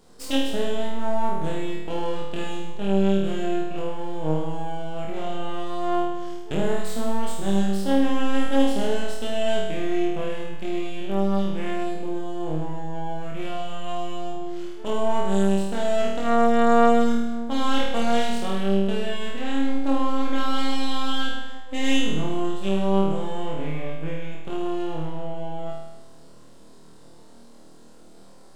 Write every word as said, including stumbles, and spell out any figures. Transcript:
Señor Rey potente de gloria, de sus mercedes este viva en ti la memoria. Oh, despertad, arpa y salteria entonad, himnos de honor y virtud.